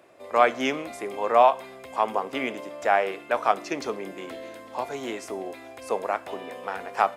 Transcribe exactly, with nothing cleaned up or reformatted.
รอยยิ้มเสียงหัวเราะความหวังที่อยู่ในจิตใจและความชื่นชมยินดีเพราะพระเยซูทรงรักคุณอย่างมากนะครับ